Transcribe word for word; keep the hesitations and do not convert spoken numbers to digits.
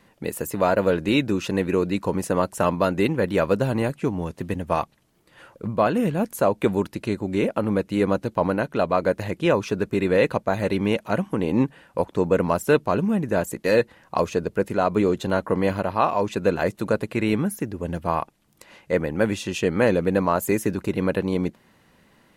මේ සැසිවාරවලදී දූෂණ විරෝධී කොමිසමක් සම්බන්ධයෙන් වැඩි අවධානයක් යොමුව තිබෙනවා. බලයලත් සෞඛ්‍ය වෘත්තිකයෙකුගේ අනුමැතිය මත පමණක් ලබාගත හැකි ඖෂධ පිරිවැය කපා හැරීමේ අරමුණෙන් ඔක්තෝබර් මාස පළමුවැනිදා සිට ඖෂධ ප්‍රතිලාභ යෝජනා ක්‍රමය හරහා ඖෂධ ලයිස්තුගත කිරීම සිදුවනවා. එමෙන්ම විශේෂයෙන්ම එළඹෙන මාසයේ සිදු කිරීමට නියමිත